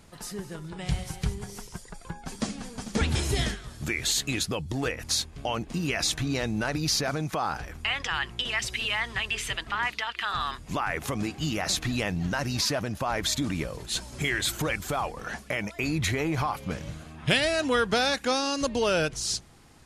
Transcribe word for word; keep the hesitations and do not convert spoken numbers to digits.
To the masters. Break it down. This is The Blitz on E S P N ninety-seven point five. And on E S P N ninety-seven point five dot com. Live from the E S P N ninety-seven point five studios, here's Fred Faour and A J Hoffman. And we're back on The Blitz.